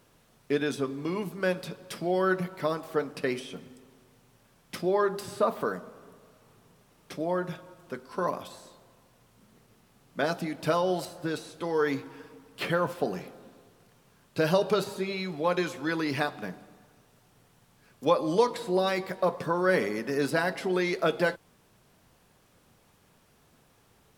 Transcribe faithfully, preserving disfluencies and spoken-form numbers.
It is a movement toward confrontation, toward suffering, toward the cross. Matthew tells this story carefully to help us see what is really happening. What looks like a parade is actually a declaration